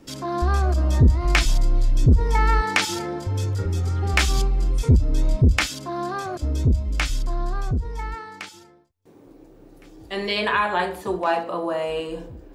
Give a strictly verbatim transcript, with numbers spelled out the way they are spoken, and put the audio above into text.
And then I like to wipe away